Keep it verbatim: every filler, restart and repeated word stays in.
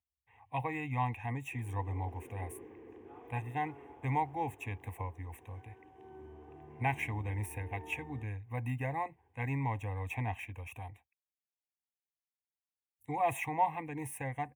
آقای یانگ همه چیز را به ما گفته است. دقیقاً به ما گفت چه اتفاقی افتاده. نقش او در این سرقت چه بوده و دیگران در این ماجرا چه نقشی داشتند. او از شما هم در این سرقت